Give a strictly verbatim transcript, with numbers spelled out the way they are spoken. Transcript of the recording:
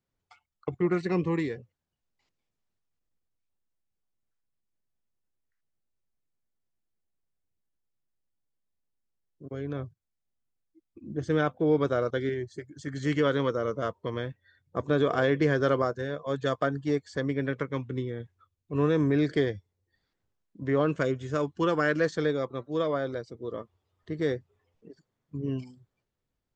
Computer से कम थोड़ी है। वही ना। जैसे मैं आपको वो बता रहा था कि सिक्स जी के बारे में बता रहा था आपको मैं। अपना जो आई आई टी हैदराबाद है और जापान की एक सेमीकंडक्टर कंपनी है, उन्होंने मिल के बियॉन्ड फाइव जी सा पूरा वायरलेस चलेगा, अपना पूरा वायरलेस है पूरा। ठीक है। हम्म।